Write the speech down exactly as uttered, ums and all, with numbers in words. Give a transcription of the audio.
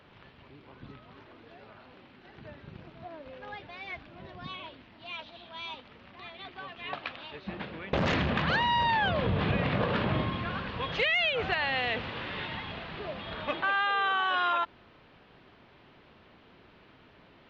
Like that. Run away. Yeah, run away. No, don't go around with it. This is going. Oh! Jesus! Oh!